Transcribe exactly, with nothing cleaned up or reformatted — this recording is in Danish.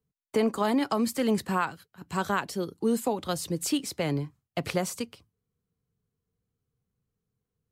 Den grønne omstillingsparathed udfordres med ti spande af plastik.